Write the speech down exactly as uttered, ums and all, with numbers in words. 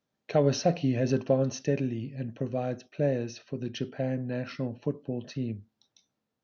Kawasaki has advanced steadily and provides players for the Japan national football team.